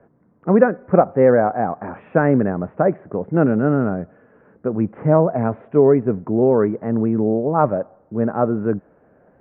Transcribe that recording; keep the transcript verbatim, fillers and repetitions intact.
And we don't put up there our, our, our shame and our mistakes, of course. No, no, no, no, no. But we tell our stories of glory, and we love it when others are